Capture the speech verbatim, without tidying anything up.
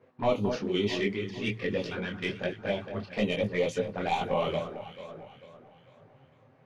Margosó éjségét rég kegyetlenebbé tette, hogy kenyeret érzett a lába alatt.